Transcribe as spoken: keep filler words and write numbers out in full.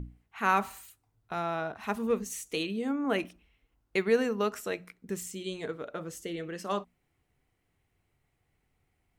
half uh half of a stadium. Like it really looks like the seating of of a stadium, but it's all